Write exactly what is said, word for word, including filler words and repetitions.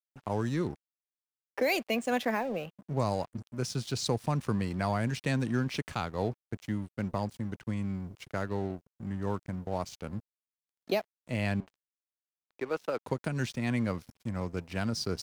How are you? Great. Thanks so much for having me. Well, this is just so fun for me. Now, I understand that you're in Chicago, but you've been bouncing between Chicago, New York, and Boston. Yep. And give us a quick understanding of, you know, the genesis